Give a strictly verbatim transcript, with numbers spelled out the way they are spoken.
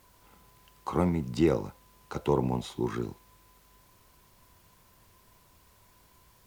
кроме дела, которому он служил.